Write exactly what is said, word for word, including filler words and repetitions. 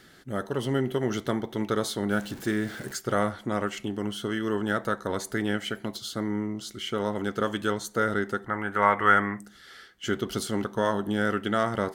No jako rozumím tomu, že tam potom teda jsou nějaký ty extra náročný bonusový úrovně a tak, ale stejně všechno, co jsem slyšel a hlavně teda viděl z té hry, tak na mě dělá dojem, že je to přece jenom taková hodně rodinná hra,